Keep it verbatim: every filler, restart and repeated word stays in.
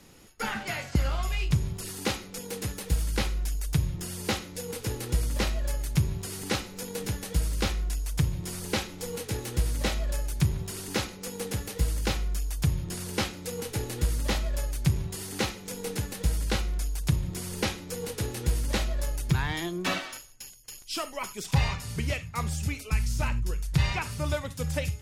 Chub rock is hard, but yet I'm sweet like saccharin. Got the lyrics to take